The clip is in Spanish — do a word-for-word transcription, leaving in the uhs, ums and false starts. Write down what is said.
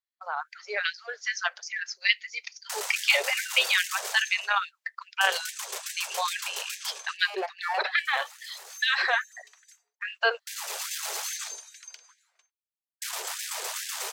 sea, recibe los dulces o recibe los juguetes y pues como que quiere ver un niño, no va a estar viendo que comprar limón y jitomate. La cara. Entonces,